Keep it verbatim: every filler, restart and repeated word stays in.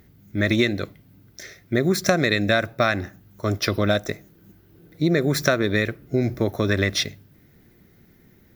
Meriendo. Me gusta merendar pan con chocolate y me gusta beber un poco de leche.